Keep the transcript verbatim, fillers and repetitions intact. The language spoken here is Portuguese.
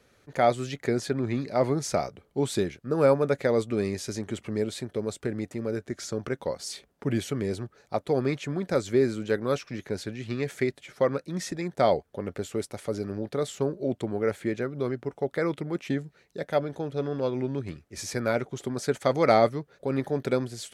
em casos de câncer no rim avançado, ou seja, não é uma daquelas doenças em que os primeiros sintomas permitem uma detecção precoce. Por isso mesmo, atualmente muitas vezes o diagnóstico de câncer de rim é feito de forma incidental, quando a pessoa está fazendo um ultrassom ou tomografia de abdômen por qualquer outro motivo e acaba encontrando um nódulo no rim. Esse cenário costuma ser favorável quando encontramos esses